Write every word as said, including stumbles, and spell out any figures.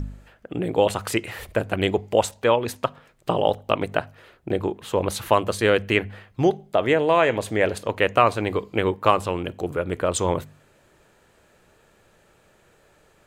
niin kuin osaksi tätä niin kuin postteollista taloutta, mitä niin kuin Suomessa fantasioitiin. Mutta vielä laajemmassa mielessä, okei, tämä on se niin kuin, niin kuin kansallinen kuvio, mikä on Suomessa